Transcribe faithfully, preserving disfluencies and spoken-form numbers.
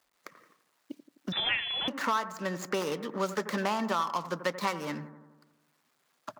The tribesman spared was the commander of the battalion.